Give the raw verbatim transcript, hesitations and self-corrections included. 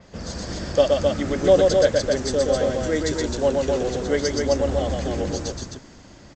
But, but you would not expect a wind turbine greater than one kilowatt or greater than one and a half kilowatts